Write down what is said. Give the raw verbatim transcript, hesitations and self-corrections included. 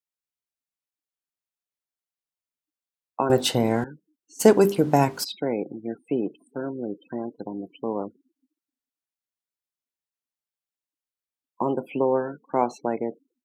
On a chair, sit with your back straight and your feet firmly planted on the floor. On the floor, cross-legged,